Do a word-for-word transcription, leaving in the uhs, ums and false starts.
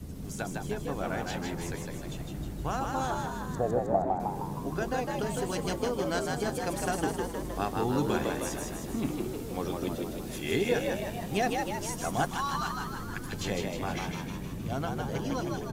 В замке поворачивается ключ. Папа, угадай, кто сегодня был у нас в детском саду? Папа улыбается. Хм, может быть, фея? Нет, стоматолог, отвечает Маша. И она подарила мне